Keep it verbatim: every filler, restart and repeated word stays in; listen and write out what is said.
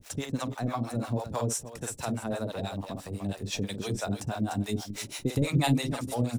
treten noch einmal mein Haupthaus Kristallheiser werden. Ja, verhindert. Schöne Grüße an Tanja, an dich. Wir denken an dich und freuen